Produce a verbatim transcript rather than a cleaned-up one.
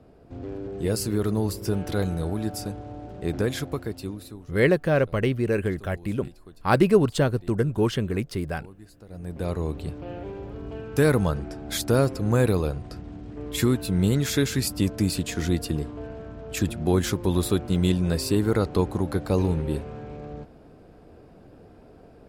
Я свернул с центральной улицы и дальше покатился уже. வேளக்கார படை வீரர்கள் காட்டிலும் அதிக உற்சாகத்துடன் கோஷங்களைச் செய்தான். Обе стороны дороги. Термонт, штат Мэриленд. Чуть меньше шести тысяч жителей. Чуть больше полусотни миль на север от округа Колумбия.